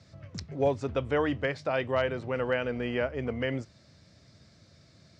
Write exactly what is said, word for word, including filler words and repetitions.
was that the very best A graders went around in the uh, in the men's